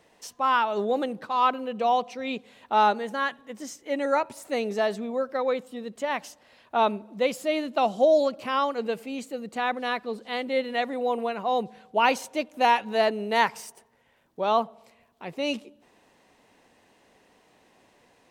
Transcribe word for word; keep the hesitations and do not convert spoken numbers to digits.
spot, a woman caught in adultery. Um, it's not. It just interrupts things as we work our way through the text. Um, they say that the whole account of the Feast of the Tabernacles ended and everyone went home. Why stick that then next? Well, I think